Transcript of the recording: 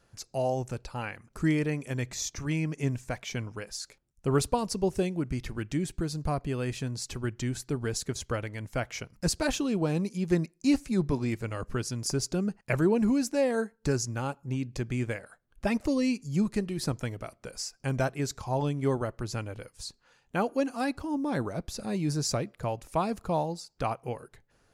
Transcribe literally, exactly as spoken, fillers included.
all the time, creating an extreme infection risk. The responsible thing would be to reduce prison populations to reduce the risk of spreading infection, especially when, even if you believe in our prison system, everyone who is there does not need to be there. Thankfully, you can do something about this, and that is calling your representatives. Now, when I call my reps, I use a site called five calls dot org.